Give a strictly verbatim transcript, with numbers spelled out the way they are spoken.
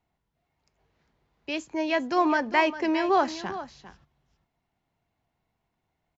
песня я дома дай-ка милоша